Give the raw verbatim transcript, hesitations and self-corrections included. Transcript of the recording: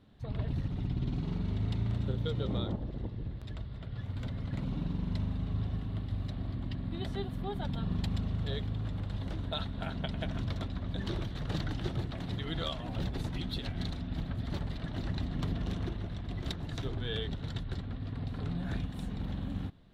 Film je maken. Wie wist je het voorzetten? Ik. Die moet wel. Oh, dat is liedje. Zo big.